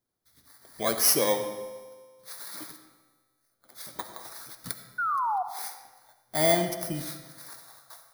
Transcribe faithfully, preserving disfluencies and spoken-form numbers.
like so. And keep